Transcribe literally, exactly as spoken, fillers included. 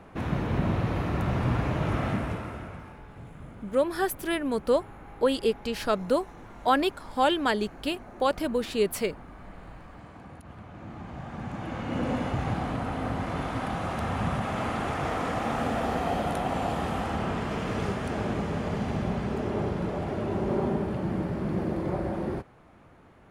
ব্রহ্মাস্ত্রের মতো ওই একটি শব্দ অনেক হল মালিককে পথে বসিয়েছে।